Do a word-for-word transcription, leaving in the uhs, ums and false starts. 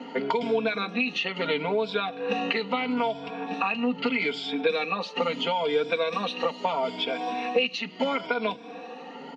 è come una radice velenosa che vanno a nutrirsi della nostra gioia, della nostra pace e ci portano